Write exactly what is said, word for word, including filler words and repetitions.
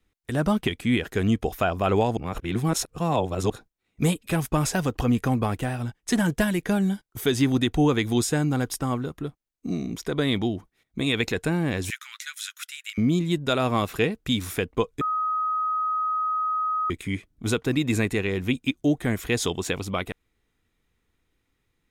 La Banque Q est reconnue pour faire valoir vos rares. Mais quand vous pensez à votre premier compte bancaire, tu sais, dans le temps à l'école, là, vous faisiez vos dépôts avec vos scènes dans la petite enveloppe. Hum, c'était bien beau. Mais avec le temps, ce vieux compte-là vous a coûté des milliers de dollars en frais, puis vous ne faites pas Q. Vous obtenez des intérêts élevés et aucun frais sur vos services bancaires.